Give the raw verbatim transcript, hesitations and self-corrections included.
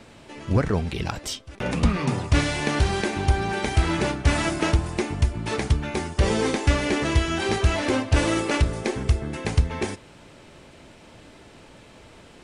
ወሮንጌላቲ